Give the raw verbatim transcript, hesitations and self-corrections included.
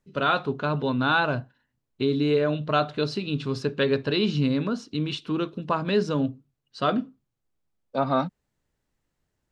prato, o carbonara, ele é um prato que é o seguinte, você pega três gemas e mistura com parmesão, sabe? Aham.